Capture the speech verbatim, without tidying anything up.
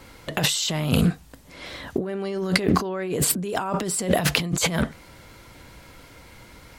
of shame. When we look at glory, it's the opposite of contempt.